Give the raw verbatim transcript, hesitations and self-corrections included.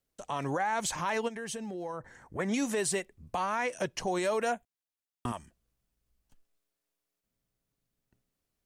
on RAVs, Highlanders, and more when you visit buy a toyota dot com.